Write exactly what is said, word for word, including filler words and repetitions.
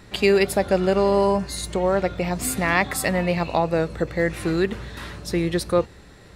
Cute. It's like a little store, like they have snacks and then they have all the prepared food. So you just go up